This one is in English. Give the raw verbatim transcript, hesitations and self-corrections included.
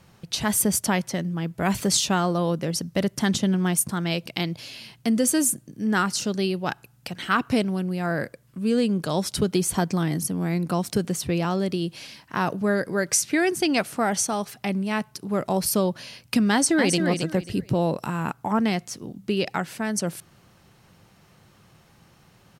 My chest is tightened, my breath is shallow, there's a bit of tension in my stomach. And, and this is naturally what can happen when we are really engulfed with these headlines and we're engulfed with this reality. Uh, we're we're experiencing it for ourselves, and yet we're also commiserating with other people uh, on it, be it our friends or